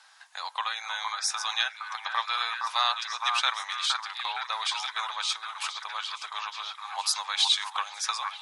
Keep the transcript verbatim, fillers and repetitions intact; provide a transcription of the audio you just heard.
o kolejnym sezonie. Tak naprawdę dwa tygodnie przerwy mieliście, tylko udało się zregenerować się i przygotować do tego, żeby mocno wejść w kolejny sezon?